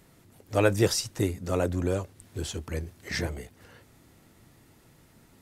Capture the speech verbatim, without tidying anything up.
Dans l'adversité, dans la douleur, ne se plaignent jamais.